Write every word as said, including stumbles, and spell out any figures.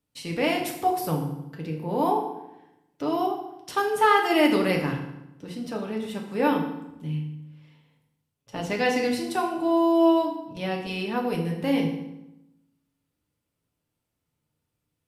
십의 축복송, 그리고 또 천사들의 노래가 또 신청을 해주셨고요. 네. 자, 제가 지금 신청곡 이야기하고 있는데